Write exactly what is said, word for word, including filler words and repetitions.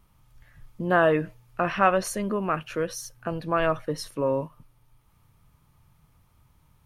No, I have a single mattress and my office floor.